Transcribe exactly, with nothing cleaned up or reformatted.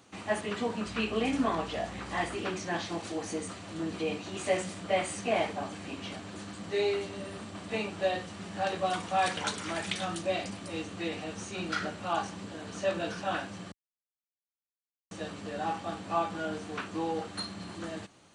has been talking to people in Marja as the international forces moved in. He says they're scared about the future. They think that Taliban fighters might come back, as they have seen in the past uh, several times. And their Afghan partners would go